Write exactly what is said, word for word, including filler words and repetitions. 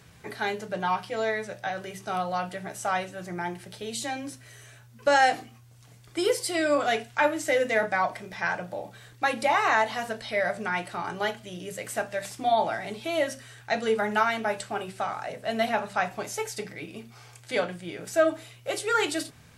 kinds of binoculars, at least not a lot of different sizes or magnifications. But these two, like, I would say that they're about compatible. My dad has a pair of Nikon like these, except they're smaller, and his, I believe, are nine by twenty-five, and they have a five point six degree field of view. So it's really just